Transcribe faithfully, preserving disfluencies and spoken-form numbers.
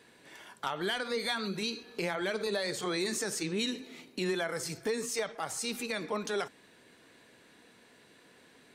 Hablar de Gandhi es hablar de la desobediencia civil y de la resistencia pacífica en contra de la